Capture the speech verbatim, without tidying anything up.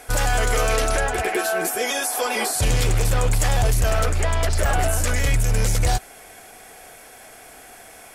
Bitch, you think it's funny shit, get your cash out. Got me tweaked in the sky.